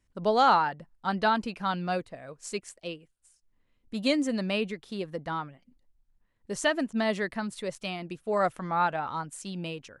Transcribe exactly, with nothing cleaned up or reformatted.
The Ballade, Andante con moto, sixth eighths, begins in the major key of the dominant. The seventh measure comes to a stand before a fermata on C major.